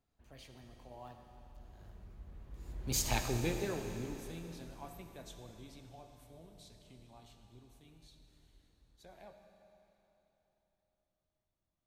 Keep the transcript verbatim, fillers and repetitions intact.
Pressure when required. Missed tackle. They're, they're all little things, and I think that's what it is in high performance, accumulation of little things. So our